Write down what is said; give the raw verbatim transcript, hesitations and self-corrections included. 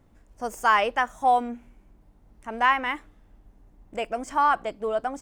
สดใสแต่คมทำได้ไหมเด็กต้องชอบเด็กดูแล้วต้อง